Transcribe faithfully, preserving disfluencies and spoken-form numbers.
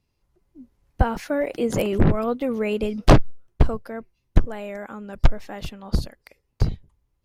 Buffer is a world-rated poker player on the professional circuit.